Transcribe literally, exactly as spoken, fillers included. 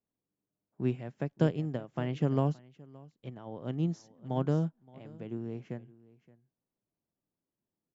We have factored in the financial loss in our earnings model and valuation.